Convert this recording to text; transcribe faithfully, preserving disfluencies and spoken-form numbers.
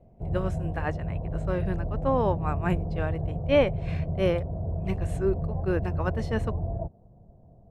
で、どうすんだじゃないけど、そういう風なことを、まあ、毎日言われていて、で、なんかすごくなんか私はそ